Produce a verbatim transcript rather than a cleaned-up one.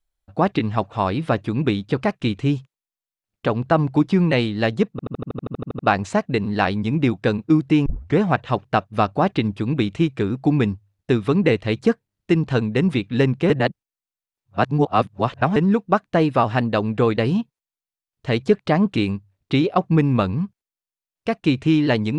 quá trình học hỏi và chuẩn bị cho các kỳ thi. Trọng tâm của chương này là giúp bạn xác định lại những điều cần ưu tiên, kế hoạch học tập và quá trình chuẩn bị thi cử của mình, từ vấn đề thể chất, tinh thần đến việc lên kế hoạch. Đến lúc bắt tay vào hành động rồi đấy. Thể chất tráng kiện, trí óc minh mẫn. Các kỳ thi là những